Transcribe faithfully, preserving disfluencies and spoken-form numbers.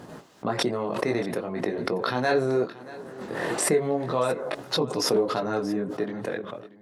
牧のテレビとか見てると必ず専門家はちょっとそれを必ず言ってるみたいな。